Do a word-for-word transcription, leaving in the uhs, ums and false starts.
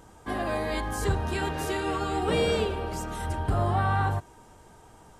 It took you two weeks to go off.